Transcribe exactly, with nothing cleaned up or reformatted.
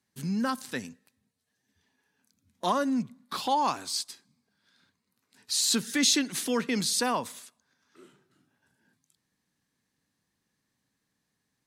nothing, uncaused, sufficient for himself.